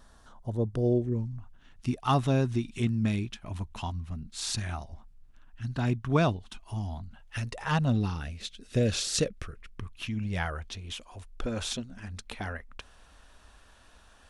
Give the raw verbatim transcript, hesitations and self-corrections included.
of a ballroom, the other the inmate of a convent cell, and I dwelt on and analysed their separate peculiarities of person and character.